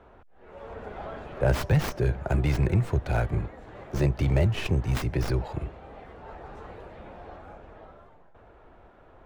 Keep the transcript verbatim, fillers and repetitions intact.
Das Beste an diesen Infotagen sind die Menschen, die sie besuchen.